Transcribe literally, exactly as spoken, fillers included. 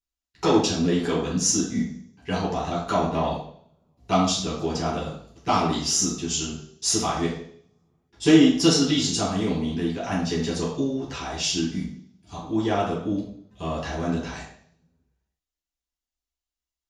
构成了一个文字狱，然后把他告到当时的国家的大理寺，就是司法院。所以这是历史上很有名的一个案件，叫做乌台诗狱啊，乌鸦的乌，呃，台湾的台。